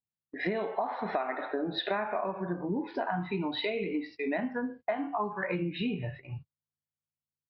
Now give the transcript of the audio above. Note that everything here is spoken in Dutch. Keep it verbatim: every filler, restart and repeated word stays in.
Veel afgevaardigden spraken over de behoefte aan financiële instrumenten en over energieheffing.